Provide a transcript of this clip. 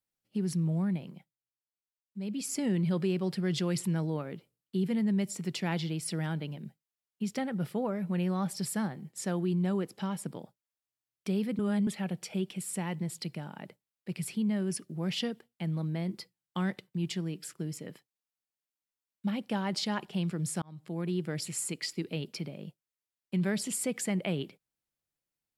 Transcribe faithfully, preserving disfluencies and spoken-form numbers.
He was mourning. Maybe soon he'll be able to rejoice in the Lord, even in the midst of the tragedy surrounding him. He's done it before when he lost a son, so we know it's possible. David knows how to take his sadness to God because he knows worship and lament aren't mutually exclusive. My God shot came from Psalm forty, verses six through eight today. In verses six and eight,